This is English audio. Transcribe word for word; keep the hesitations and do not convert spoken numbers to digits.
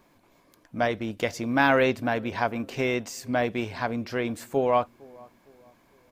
maybe getting married, maybe having kids, maybe having dreams for our